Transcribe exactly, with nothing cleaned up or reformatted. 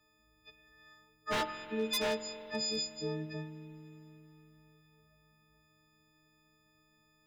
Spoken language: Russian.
Включать ассистента.